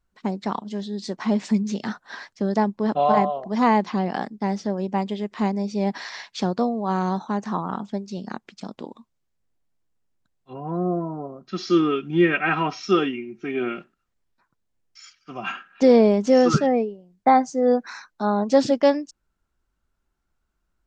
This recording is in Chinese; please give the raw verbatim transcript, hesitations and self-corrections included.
拍照，就是只拍风景啊，就是但不不爱不哦，太爱拍人，但是我一般就是拍那些小动物啊、花草啊、风景啊比较多。哦，就是你也爱好摄影，这个是吧？对，就是摄影，摄影，但是嗯，就是跟